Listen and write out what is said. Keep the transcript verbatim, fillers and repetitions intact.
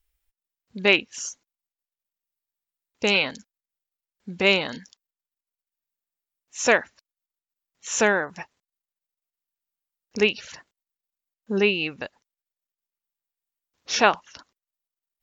base, ban, ban, surf, serve, leaf, leave, shelf,